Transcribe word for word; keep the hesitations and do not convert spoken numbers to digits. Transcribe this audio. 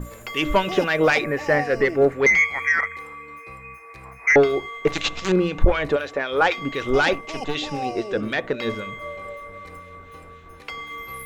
They function like light in the sense that they're both waves. So it's extremely important to understand light, because light traditionally is the mechanism